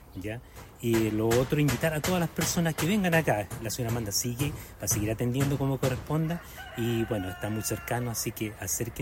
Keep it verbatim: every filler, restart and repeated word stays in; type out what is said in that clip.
¿ya? Y lo otro, invitar a todas las personas que vengan acá. La señora Amanda sigue, va a seguir atendiendo como corresponda y bueno, está muy cercano, así que acérquense.